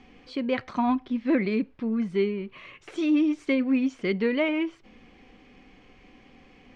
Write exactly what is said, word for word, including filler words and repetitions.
Monsieur Bertrand qui veut l'épouser. Si c'est oui, c'est de l'esprit.